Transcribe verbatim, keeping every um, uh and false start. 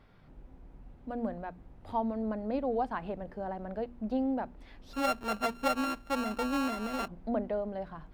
มันเหมือนแบบพอมันมันไม่รู้ว่าสาเหตุมันคืออะไรมันก็ยิ่งแบบเครียดแล้วพอเครียดมากขึ้นมันก็ยิ่งนั้นนั่นแหละเหมือนเดิมเลยค่ะ